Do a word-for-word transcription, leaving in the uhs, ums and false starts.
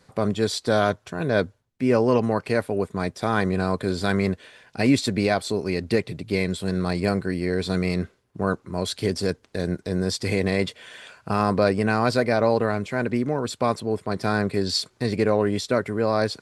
I'm just uh, trying to be a little more careful with my time, you know, because I mean, I used to be absolutely addicted to games in my younger years. I mean, weren't most kids at in, in this day and age. Uh, but you know, as I got older, I'm trying to be more responsible with my time because as you get older, you start to realize